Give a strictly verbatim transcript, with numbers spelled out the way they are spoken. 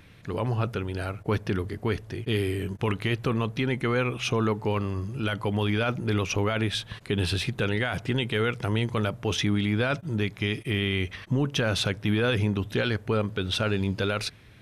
Lo vamos a terminar, cueste lo que cueste, eh, porque esto no tiene que ver solo con la comodidad de los hogares que necesitan el gas, tiene que ver también con la posibilidad de que eh, muchas actividades industriales puedan pensar en instalarse